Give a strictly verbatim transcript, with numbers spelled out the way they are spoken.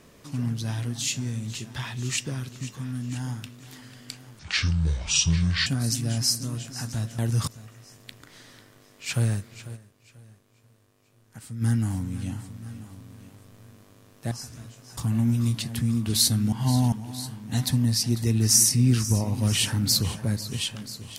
خانم زهرا چیه؟ اینکه پهلوش درد میکنه؟ نه که محسنش از دست داد ابد درد خ... شاید حرف من ها میگم خانم اینه که تو این دو سه ماه نتونست یه دل سیر با آقاش هم صحبت بشه.